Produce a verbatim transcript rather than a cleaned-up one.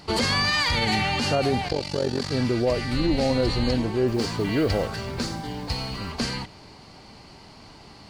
Try to incorporate it into what you want as an individual for your horse.